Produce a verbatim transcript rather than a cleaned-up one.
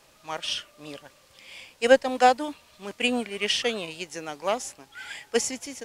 марш мира. И в этом году мы приняли решение единогласно посвятить